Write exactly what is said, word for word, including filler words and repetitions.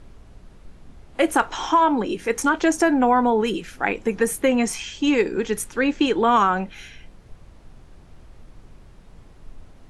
It's a palm leaf. It's not just a normal leaf, right? Like, this thing is huge. It's three feet long.